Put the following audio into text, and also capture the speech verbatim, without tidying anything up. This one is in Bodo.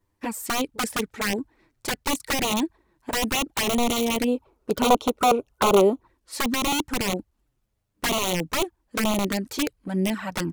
सासे बोसोरफ्राव छत्तीसगढ़आ रादाब आयेनारि बिथांखिफोर आरो सुबुरुनफोराव बेलायावबो रोंमोन्दांथि मोननो हादों।